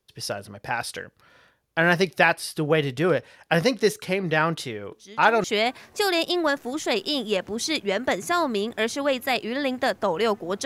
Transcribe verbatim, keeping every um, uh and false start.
besides my pastor. And I think that's the way to do it. I think this came down to I don't 就连英文浮水印也不是原本校名，而是位在云林的斗六国中。